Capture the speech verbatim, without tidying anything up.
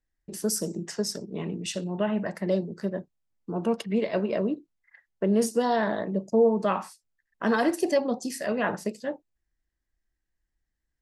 يتفصل يتفصل، يعني مش الموضوع هيبقى كلام وكده، موضوع كبير قوي قوي بالنسبة لقوة وضعف. أنا قريت كتاب لطيف قوي على فكرة،